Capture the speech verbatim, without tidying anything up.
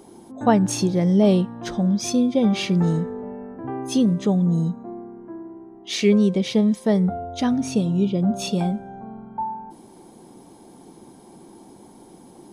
唤起人类重新认识你、敬重你，使你的身份彰显于人前。